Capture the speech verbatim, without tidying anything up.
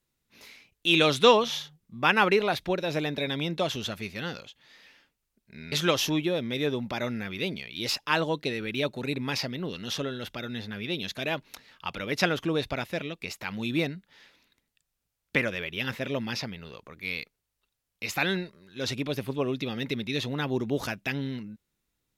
Y los dos van a abrir las puertas del entrenamiento a sus aficionados. Es lo suyo en medio de un parón navideño y es algo que debería ocurrir más a menudo, no solo en los parones navideños, que ahora aprovechan los clubes para hacerlo, que está muy bien, pero deberían hacerlo más a menudo, porque están los equipos de fútbol últimamente metidos en una burbuja tan